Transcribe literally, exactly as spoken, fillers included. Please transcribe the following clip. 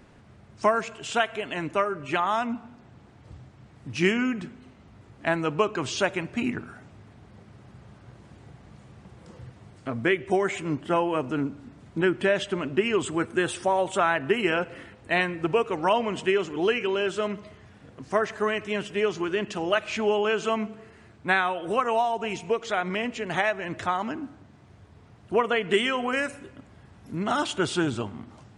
First, Second, and Third John, Jude, and the book of Second Peter. A big portion so of the New Testament deals with this false idea, and the book of Romans deals with legalism. First Corinthians deals with intellectualism. Now, what do all these books I mentioned have in common? What do they deal with? Gnosticism.